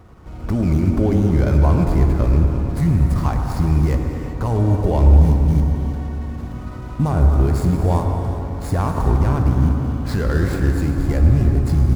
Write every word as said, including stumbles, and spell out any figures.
著名播音员王铁成俊采兴艳，高光熠熠。漫河西瓜、峡口鸭梨是儿时最甜蜜的记忆。